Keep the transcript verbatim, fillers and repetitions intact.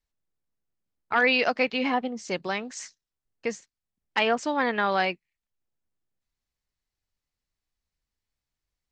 Are you okay? Do you have any siblings? Because I also want to know, like,